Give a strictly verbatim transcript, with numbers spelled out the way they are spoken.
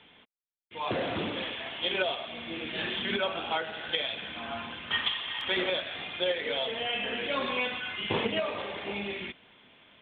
Get it up. Shoot it up as hard as you can. Big hit. There you go.